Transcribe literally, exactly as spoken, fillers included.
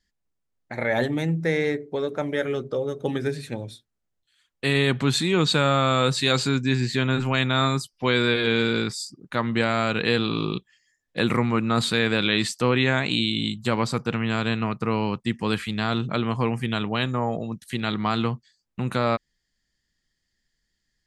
¿Realmente puedo cambiarlo todo con mis decisiones? Eh, pues sí, o sea, si haces decisiones buenas, puedes cambiar el, el rumbo, no sé, de la historia y ya vas a terminar en otro tipo de final, a lo mejor un final bueno o un final malo. Nunca